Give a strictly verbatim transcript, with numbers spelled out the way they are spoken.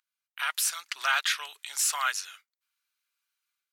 Absent lateral incisor.